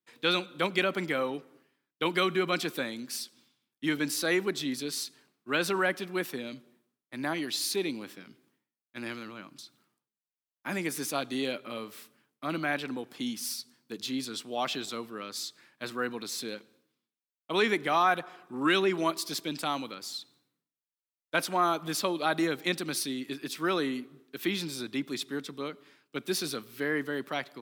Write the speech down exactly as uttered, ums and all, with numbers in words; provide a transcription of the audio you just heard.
Don't, don't get up and go. Don't go do a bunch of things. You have been saved with Jesus, resurrected with him, and now you're sitting with him in the heavenly realms. I think it's this idea of unimaginable peace that Jesus washes over us as we're able to sit. I believe that God really wants to spend time with us. That's why this whole idea of intimacy, it's really, Ephesians is a deeply spiritual book, but this is a very, very practical